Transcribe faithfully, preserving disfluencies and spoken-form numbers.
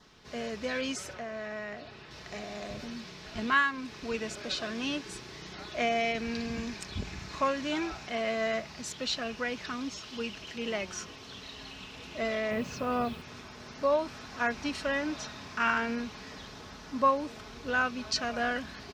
Uh, there is uh, uh, a mom with special needs um, holding uh, special greyhounds with three legs. Uh, so both are different and both love each other